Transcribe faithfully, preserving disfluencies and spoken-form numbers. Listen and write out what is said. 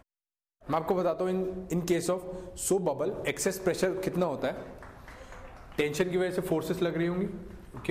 मैं आपको बताता हूँ इन in case of soap bubble excess pressure कितना होता है। टेंशन की वजह से फोर्सेस लग रही होंगी,